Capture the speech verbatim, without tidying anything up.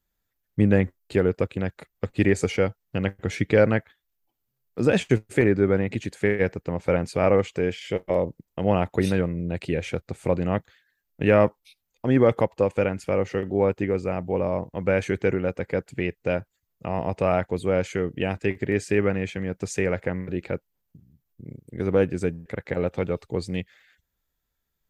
mindenki előtt, akinek, aki részese ennek a sikernek. Az első fél időben én kicsit féltettem a Ferencvárost, és a, a Monákói nagyon nekiesett a Fradinak. Ugye a, amiből kapta a Ferencváros a gólt, igazából a, a belső területeket védte a, a találkozó első játék részében, és emiatt a széleken pedig hát igazából egy az egyikre kellett hagyatkozni.